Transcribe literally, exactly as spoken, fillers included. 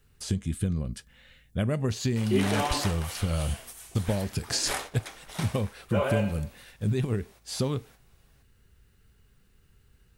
Helsinki, Finland. And I remember seeing Keep maps on. of uh, the Baltics, you know, from Finland, and they were so